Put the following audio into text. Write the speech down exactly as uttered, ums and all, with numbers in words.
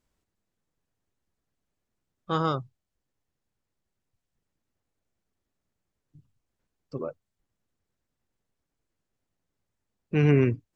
हाँ हाँ। तो बात। हम्म हम्म,